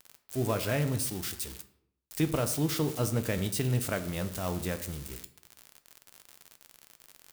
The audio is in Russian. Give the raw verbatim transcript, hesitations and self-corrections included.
Уважаемый слушатель, ты прослушал ознакомительный фрагмент аудиокниги.